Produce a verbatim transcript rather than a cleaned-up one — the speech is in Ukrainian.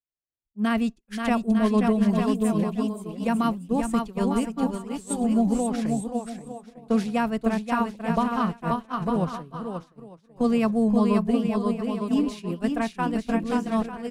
Навіть ще у молодому віці я мав досить велику суму грошей, тож я витрачав багато грошей. Коли я був молодий, інші витрачали приблизно